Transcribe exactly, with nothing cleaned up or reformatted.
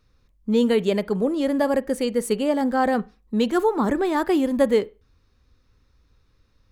நீங்கள் எனக்கு முன் இருந்தவருக்கு செய்த சிகை அலங்காரம் மிகவும் அருமையாக இருந்தது.